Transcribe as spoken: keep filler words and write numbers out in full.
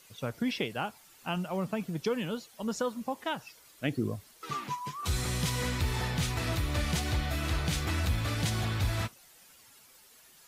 So I appreciate that. And I want to thank you for joining us on the Salesman Podcast. Thank you, Will.